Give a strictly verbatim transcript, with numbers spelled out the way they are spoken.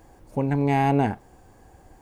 คนทำงานอ่ะ